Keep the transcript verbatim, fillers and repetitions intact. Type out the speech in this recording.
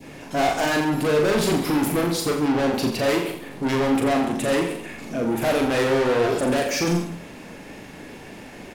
Uh, and uh, those improvements that we want to take, we want to undertake, uh, we've had a mayoral election.